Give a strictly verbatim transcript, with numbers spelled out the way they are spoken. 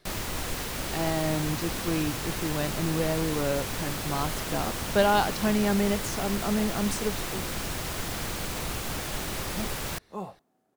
and if we if we went anywhere, we were kind of masked up. But I, Tony, I mean, it's I'm, I mean, I'm sort of. Oh.